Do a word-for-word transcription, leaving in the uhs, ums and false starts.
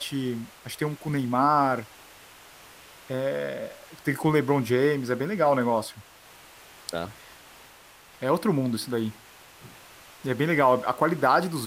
acho que tem um com o Neymar, é, tem com o LeBron James, é bem legal o negócio. Tá. É outro mundo isso daí. E é bem legal. A qualidade dos